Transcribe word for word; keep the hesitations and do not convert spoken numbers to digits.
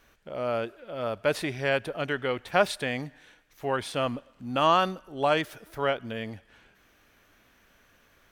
uh, uh, Betsy had to undergo testing for some non-life-threatening